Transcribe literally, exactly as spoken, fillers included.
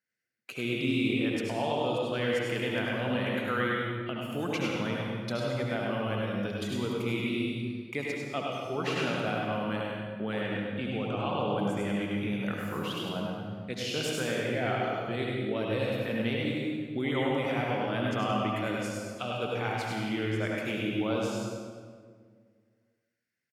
K D, it's all of those players getting that moment, and Curry, unfortunately, doesn't get that moment, and the two of K D gets a portion of that moment when Iguodala wins the M V P in their first one. It's just a, yeah, a big what if, and maybe we only have a lens on because of the past few years that K D was